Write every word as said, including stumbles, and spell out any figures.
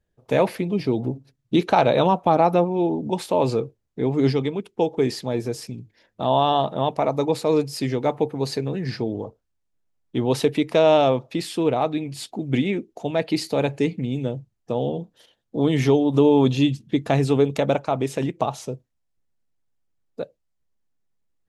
até o fim do jogo. E, cara, é uma parada uh, gostosa. Eu, eu joguei muito pouco esse, mas assim, é uma, é uma parada gostosa de se jogar porque você não enjoa. E você fica fissurado em descobrir como é que a história termina. Então, o enjoo do, de ficar resolvendo quebra-cabeça ali passa.